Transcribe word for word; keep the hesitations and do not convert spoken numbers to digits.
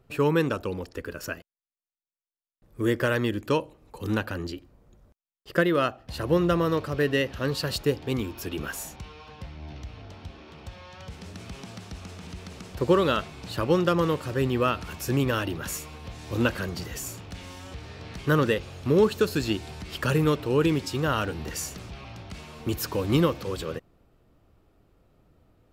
表面だと思ってください。上から見るとこんな感じ。光はシャボン玉の壁で反射して目に映ります。ところがシャボン玉の壁には厚みがあります。こんな感じです。なのでもう一筋光の通り道があるんです。みつこにの登場です。